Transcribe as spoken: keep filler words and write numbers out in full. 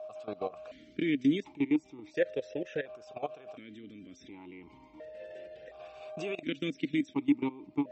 Здравствуй, Егор. Привет, Денис. Приветствую всех, кто слушает и смотрит радио Донбасс Реалии. Девять гражданских лиц погибло